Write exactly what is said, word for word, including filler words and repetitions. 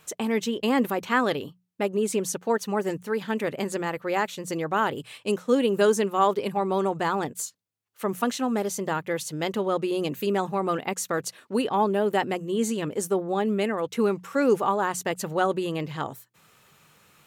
energy, and vitality. Magnesium supports more than three hundred enzymatic reactions in your body, including those involved in hormonal balance. From functional medicine doctors to mental well-being and female hormone experts, we all know that magnesium is the one mineral to improve all aspects of well-being and health.